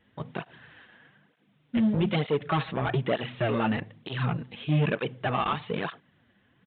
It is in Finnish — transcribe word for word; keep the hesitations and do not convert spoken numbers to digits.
Mutta mm. miten siitä kasvaa itselle sellainen ihan hirvittävä asia,